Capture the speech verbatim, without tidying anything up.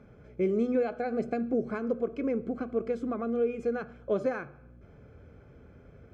El niño de atrás me está empujando. ¿Por qué me empuja? ¿Por qué su mamá no le dice nada? O sea,